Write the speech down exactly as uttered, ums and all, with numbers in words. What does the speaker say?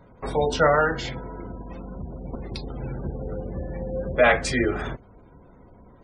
Full charge. Back to